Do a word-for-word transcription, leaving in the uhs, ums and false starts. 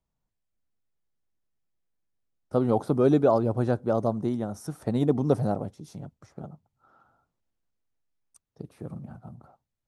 Tabii yoksa böyle bir al yapacak bir adam değil yani. Sırf Fener yine bunu da Fenerbahçe için yapmış bir adam. Seçiyorum ya kanka.